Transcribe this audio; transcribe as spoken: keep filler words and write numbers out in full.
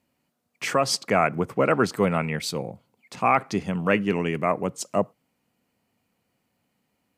Trust God with whatever's going on in your soul. Talk to him regularly about what's up